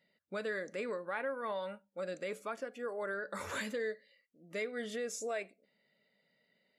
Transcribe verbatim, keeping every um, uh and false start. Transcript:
Whether they were right or wrong, whether they fucked up your order, or whether they were just like,